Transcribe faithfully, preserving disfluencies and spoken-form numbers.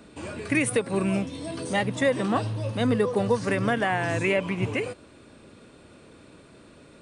Triste pour nous. Mais actuellement, même le Congo vraiment l'a réhabilité.